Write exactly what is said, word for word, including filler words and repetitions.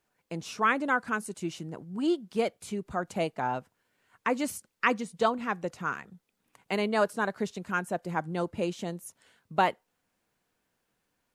enshrined in our Constitution that we get to partake of, I just, I just don't have the time. And I know it's not a Christian concept to have no patience, but